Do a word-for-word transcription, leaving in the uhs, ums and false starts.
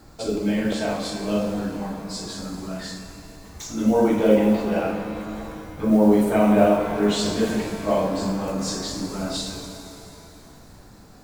to the mayor's house, eleven hundred north and six hundred west. And the more we dug into that, the more we found out there's significant problems in eleven sixty west.